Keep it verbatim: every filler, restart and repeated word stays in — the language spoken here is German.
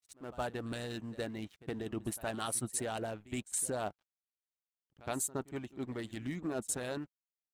mehr bei dir melden, denn ich finde, du bist ein asozialer Wichser. Du kannst natürlich irgendwelche Lügen erzählen,